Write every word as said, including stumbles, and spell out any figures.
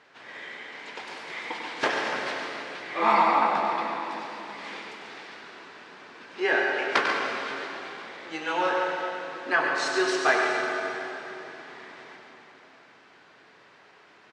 Ah. Yeah. You know what? Now it's still spiky.